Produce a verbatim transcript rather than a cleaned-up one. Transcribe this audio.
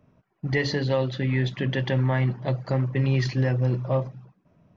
This is also used to determine a company's level of